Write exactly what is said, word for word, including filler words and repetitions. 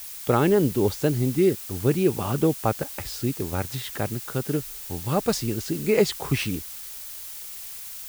پرانین دوستن ہٕنٛد ؤری وادو پتہٕ اسہِ سۭتۍ ورزش کرنہٕ خٲطرٕ واپس ینہٕ سۭتۍ گٔیہ اسہ خوشی۔